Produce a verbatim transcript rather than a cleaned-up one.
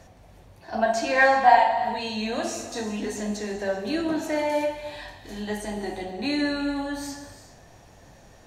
a material that we use to listen to the music, listen to the news,